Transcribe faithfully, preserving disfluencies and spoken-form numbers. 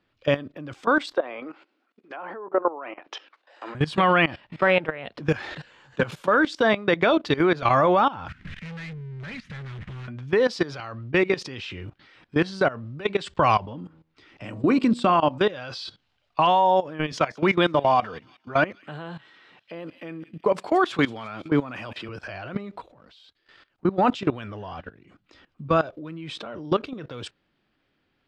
And and the first thing, now here we're going to rant. I mean, this is my rant. Brand rant. The, the first thing they go to is R O I. And this is our biggest issue. This is our biggest problem. And we can solve this all, I mean, it's like we win the lottery, right? Uh-huh. And and of course we want to we want to help you with that. I mean, of course. We want you to win the lottery. But when you start looking at those